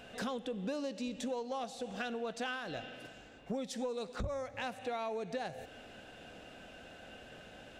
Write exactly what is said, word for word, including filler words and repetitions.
accountability to Allah subhanahu wa ta'ala, which will occur after our death.